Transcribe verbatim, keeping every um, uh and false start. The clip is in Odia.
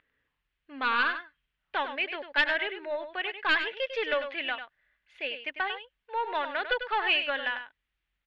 ମା, ତମେ ଦୋକାନରେ ମୋ ଉପରେ କାହିଁକି ଚିଲଉଥିଲ? ସେଇଥିପାଇଁ ମୋ ମନ ଦୁଃଖ ହେଇଗଲା।